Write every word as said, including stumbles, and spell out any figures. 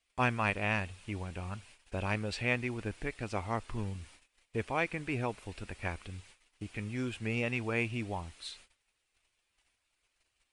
I might add," he went on, "that I'm as handy with a pick as a harpoon. If I can be helpful to the captain, he can use me any way he wants."